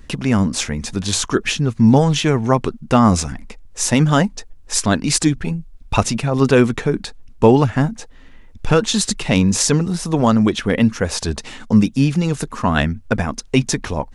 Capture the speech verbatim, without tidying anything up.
arguably answering to the description of Monsieur Robert Darzac. Same height, slightly stooping, putty-coloured overcoat, bowler hat, purchased a cane similar to the one in which we're interested on the evening of the crime about eight o'clock